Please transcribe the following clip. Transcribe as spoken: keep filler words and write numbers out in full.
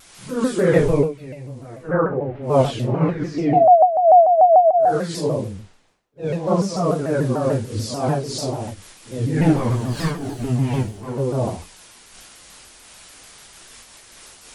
Very low. Purple blush. Very slowly. It also then right from side to side. And you know,